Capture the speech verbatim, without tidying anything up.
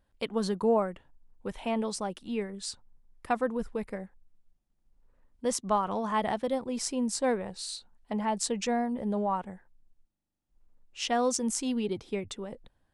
It was a gourd, with handles like ears, covered with wicker. This bottle had evidently seen service and had sojourned in the water. Shells and seaweed adhered to it,